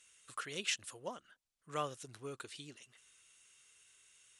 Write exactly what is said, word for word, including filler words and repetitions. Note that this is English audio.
of creation for one, rather than the work of healing.